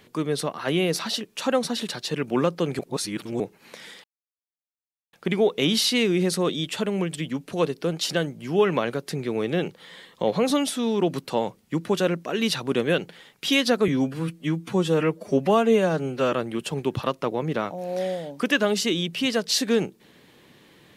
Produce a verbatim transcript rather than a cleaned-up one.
그러면서 아예 사실 촬영 사실 자체를 몰랐던 경우가 있고, 그리고 A씨에 의해서 이 촬영물들이 유포가 됐던 지난 유월 말 같은 경우에는 어, 황 선수로부터 유포자를 빨리 잡으려면 피해자가 유포, 유포자를 고발해야 한다라는 요청도 받았다고 합니다. 오. 그때 당시에 이 피해자 측은